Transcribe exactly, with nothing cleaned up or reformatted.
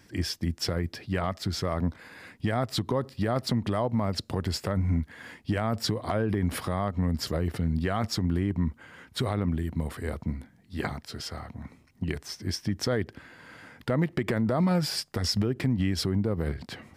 ist die Zeit, Ja zu sagen. Ja zu Gott, Ja zum Glauben als Protestanten, Ja zu all den Fragen und Zweifeln, Ja zum Leben, zu allem Leben auf Erden, Ja zu sagen. Jetzt ist die Zeit. Damit begann damals das Wirken Jesu in der Welt.